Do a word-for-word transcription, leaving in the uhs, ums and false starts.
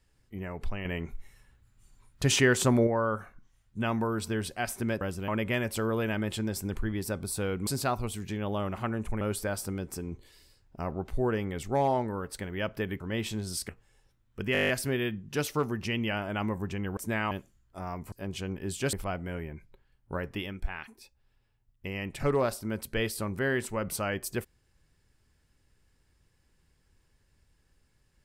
you know, planning to share some more numbers. There's estimate resident. And again, it's early, and I mentioned this in the previous episode. In Southwest Virginia alone, one hundred twenty most estimates and uh, reporting is wrong, or it's going to be updated information. Is but the estimated just for Virginia, and I'm a Virginia now, um, engine is just five million, right? The impact and total estimates based on various websites, different.